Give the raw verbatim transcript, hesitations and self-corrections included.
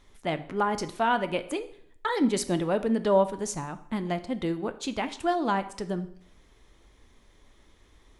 If their blighted father gets in, I'm just going to open the door for the sow and let her do what she dashed well likes to them."